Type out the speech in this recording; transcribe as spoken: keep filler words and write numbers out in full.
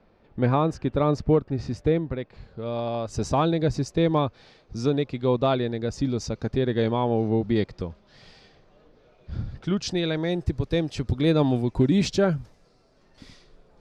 mehanski transportni sistem prek uh, sesalnega sistema z nekega oddaljenega silosa, katerega imamo v objektu. Ključni elementi potem, če pogledamo v kurišče,